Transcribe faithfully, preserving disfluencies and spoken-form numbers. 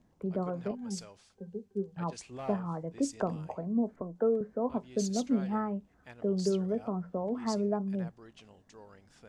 thì đòi bé này từ cái trường học cho họ đã tiếp cận khoảng một phần tư số học sinh lớp mười hai, tương đương với con số hai mươi lăm nghìn.